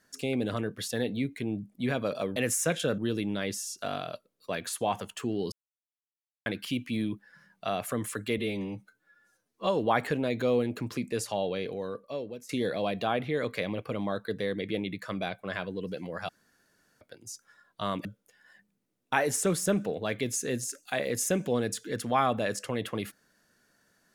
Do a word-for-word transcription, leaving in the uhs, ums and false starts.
game and one hundred percent it, you can, you have a, a and it's such a really nice uh, like swath of tools kind of keep you uh, from forgetting, oh, why couldn't I go and complete this hallway? Or, oh, what's here? Oh, I died here. Okay, I'm going to put a marker there. Maybe I need to come back when I have a little bit more health. Um, I, it's so simple. Like it's, it's, I, it's simple and it's, it's wild that it's twenty twenty-four.